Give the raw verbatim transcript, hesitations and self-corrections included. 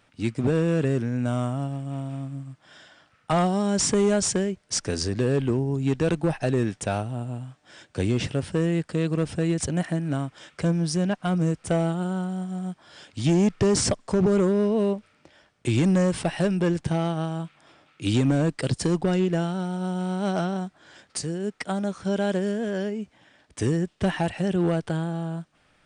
ይግበረልና آسي آسي اسكزللو يدرقو حللتا كيشرفي كيغرفي يتنحنا كمزن عمتا يدسق كبرو ينفحن بلتا يمكر تقويلا تك أنا خراري تتحرحر وطا